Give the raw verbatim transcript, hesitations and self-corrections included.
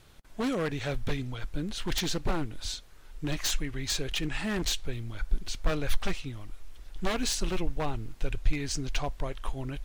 We already have beam weapons, which is a bonus. Next we research enhanced beam weapons by left clicking on it. Notice the little one that appears in the top right corner